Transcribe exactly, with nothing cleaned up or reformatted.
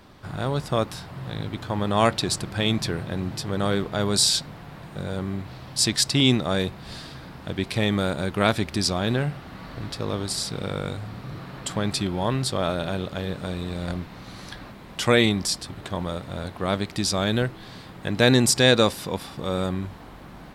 I always thought I would become an artist, a painter, and when I, I was um, sixteen, I I became a, a graphic designer until I was uh, twenty-one. So I, I, I, I um, trained to become a, a graphic designer, and then instead of, of um,